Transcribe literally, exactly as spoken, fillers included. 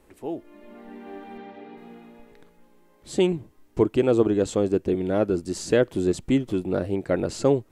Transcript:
Vou? Sim, porque nas obrigações determinadas de certos espíritos na reencarnação,